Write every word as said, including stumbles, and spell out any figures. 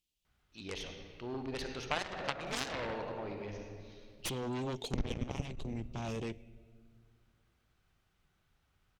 ¿Y eso? ¿Tú vives con tus padres, con tu familia o cómo vives? Yo vivo con mi hermana y con mi padre.